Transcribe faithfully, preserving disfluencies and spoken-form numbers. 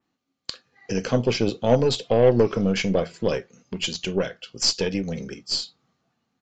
It accomplishes almost all locomotion by flight, which is direct, with steady wing beats.